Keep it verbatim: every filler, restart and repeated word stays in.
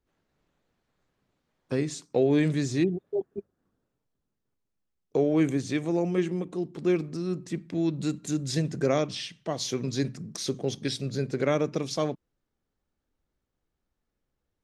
É isso. Ou o invisível, ou o invisível, ou mesmo aquele poder de tipo de te desintegrares. Pá, se eu, me desinte- se eu conseguisse me desintegrar, atravessava.